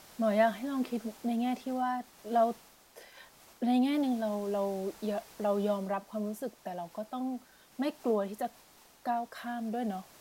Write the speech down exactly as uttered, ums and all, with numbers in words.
หมออยากให้ลองคิดในแง่ที่ว่าเราในแง่หนึ่งเราเราเรายอมรับความรู้สึกแต่เราก็ต้องไม่กลัวที่จะก้าวข้ามด้วยเนาะ